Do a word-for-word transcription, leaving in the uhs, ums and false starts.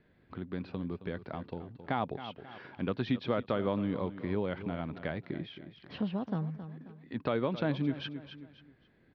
bent van een beperkt aantal kabels. En dat is iets waar Taiwan nu ook heel erg naar aan het kijken is. Zoals wat dan? In Taiwan zijn ze nu